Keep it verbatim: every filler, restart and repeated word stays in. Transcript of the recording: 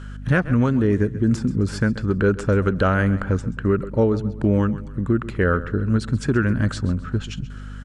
It happened one day that Vincent was sent to the bedside of a dying peasant who had always borne a good character and was considered an excellent Christian.